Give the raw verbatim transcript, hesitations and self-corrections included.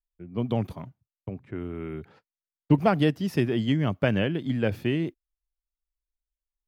dans, dans le train. Donc, euh, donc Margaitis, il y a eu un panel, il l'a fait.